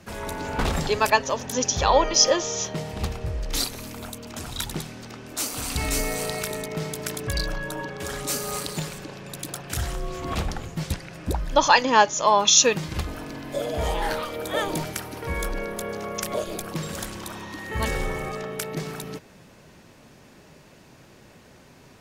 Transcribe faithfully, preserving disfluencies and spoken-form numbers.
Dem er ganz offensichtlich auch nicht ist. Noch ein Herz. Oh, schön. Mann.